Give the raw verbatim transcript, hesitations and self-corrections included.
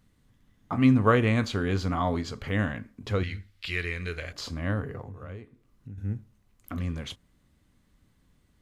I mean, the right answer isn't always apparent until you get into that scenario, right? Mm-hmm. I mean, there's